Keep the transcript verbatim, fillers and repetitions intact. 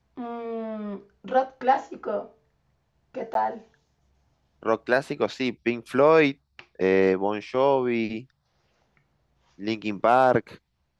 Mm, rock clásico, ¿qué tal? Rock clásico, sí, Pink Floyd, eh, Bon Jovi, Linkin Park.